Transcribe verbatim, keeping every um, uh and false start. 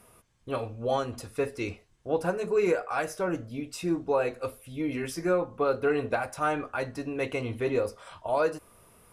you know, one to fifty. Well, technically, I started YouTube like a few years ago, but during that time, I didn't make any videos. All I did